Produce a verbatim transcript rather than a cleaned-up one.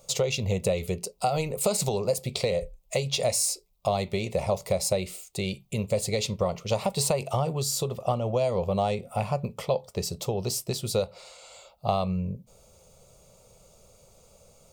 illustration here, David. I mean, first of all, let's be clear. H S I B, the Healthcare Safety Investigation Branch, which I have to say I was sort of unaware of, and I, I hadn't clocked this at all. This this was a um,